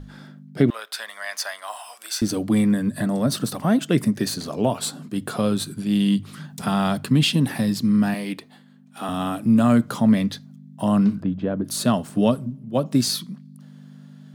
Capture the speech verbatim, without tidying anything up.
people are turning around saying, oh, this is a win and, and all that sort of stuff. I actually think this is a loss because the uh, Commission has made uh, no comment on the jab itself. What what this